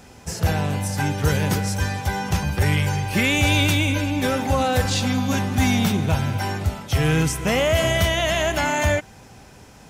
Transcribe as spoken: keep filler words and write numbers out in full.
Fancy dress, thinking of what she would be like. Just then I